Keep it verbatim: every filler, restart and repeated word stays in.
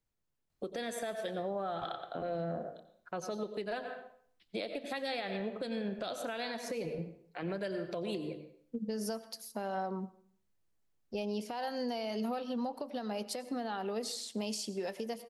كنت انا السبب في ان هو آه، حصل له كده. دي اكيد حاجه يعني ممكن تاثر عليا نفسيا على المدى الطويل يعني. بالظبط. ف يعني فعلا اللي هو الموقف لما يتشاف من على الوش ماشي بيبقى فيه تفكير